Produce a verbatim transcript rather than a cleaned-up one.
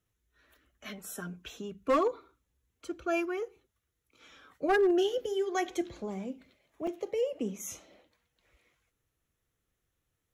and some people to play with. Or maybe you like to play with the babies.